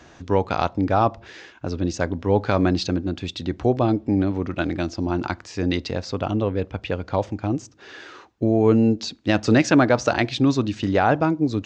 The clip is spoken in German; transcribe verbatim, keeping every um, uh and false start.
Brokerarten gab. Also wenn ich sage Broker, meine ich damit natürlich die Depotbanken, ne, wo du deine ganz normalen Aktien, E T Fs oder andere Wertpapiere kaufen kannst. Und ja, zunächst einmal gab es da eigentlich nur so die Filialbanken, so